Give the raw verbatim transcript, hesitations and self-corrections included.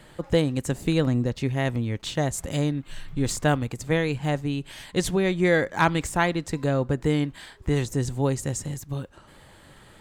thing. It's a feeling that you have in your chest and your stomach. It's very heavy. It's where you're, I'm excited to go, but then there's this voice that says, but